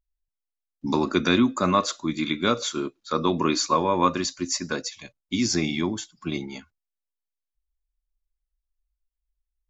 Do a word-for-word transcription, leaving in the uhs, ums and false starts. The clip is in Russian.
Благодарю канадскую делегацию за добрые слова в адрес Председателя и за ее выступление.